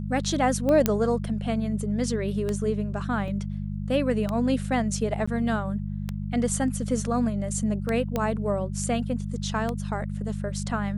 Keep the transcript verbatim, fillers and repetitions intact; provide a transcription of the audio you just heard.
Wretched as were the little companions in misery he was leaving behind, they were the only friends he had ever known, and a sense of his loneliness in the great wide world sank into the child's heart for the first time.